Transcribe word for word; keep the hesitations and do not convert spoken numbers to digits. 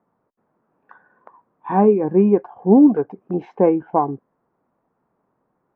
Hy ried hûndert yn stee fan.